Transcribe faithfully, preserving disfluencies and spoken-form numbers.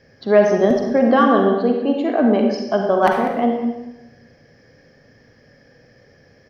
Its residents predominantly feature a mix of the latter and